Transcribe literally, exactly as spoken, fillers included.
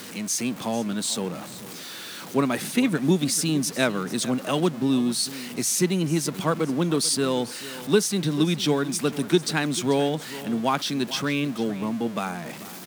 in Saint Paul, Minnesota. One of my favorite movie scenes ever is when Elwood Blues is sitting in his apartment windowsill, listening to Louis Jordan's Let the Good Times Roll and watching the train go rumble by.